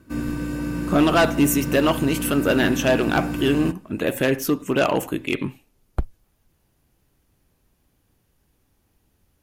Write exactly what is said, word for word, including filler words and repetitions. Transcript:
Konrad ließ sich dennoch nicht von seiner Entscheidung abbringen und der Feldzug wurde aufgegeben.